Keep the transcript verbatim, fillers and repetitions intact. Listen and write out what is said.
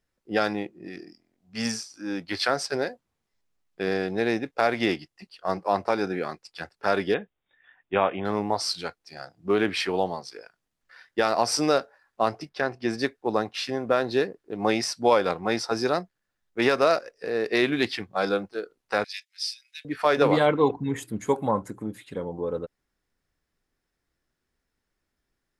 Yani e, biz e, geçen sene e, nereydi? Perge'ye gittik. Ant- Antalya'da bir antik kent. Perge. Ya inanılmaz sıcaktı yani. Böyle bir şey olamaz ya. Yani aslında antik kent gezecek olan kişinin bence e, Mayıs bu aylar. Mayıs, Haziran ve ya da e, Eylül, Ekim aylarını te- tercih etmesinde bir fayda Bunu bir var. yerde okumuştum. Çok mantıklı bir fikir ama bu arada.